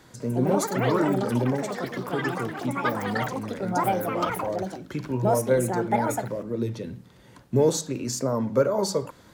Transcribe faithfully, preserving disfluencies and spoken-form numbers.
The most worried and the most hypocritical people I met in my entire life are people who are very dogmatic about religion. Mostly Islam, but also